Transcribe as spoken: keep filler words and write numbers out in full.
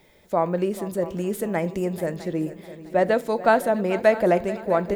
formally since at least the nineteenth century. Weather forecasts are made by collecting quantitative